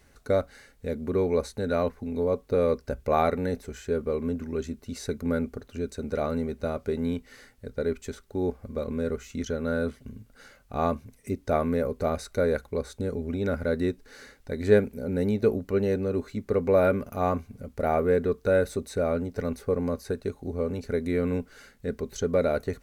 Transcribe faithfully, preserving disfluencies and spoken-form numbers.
jak budou vlastně dál fungovat teplárny, což je velmi důležitý segment, protože centrální vytápění je tady v Česku velmi rozšířené a i tam je otázka, jak vlastně uhlí nahradit. Takže není to úplně jednoduchý problém a právě do té sociální transformace těch uhelných regionů je potřeba dát těch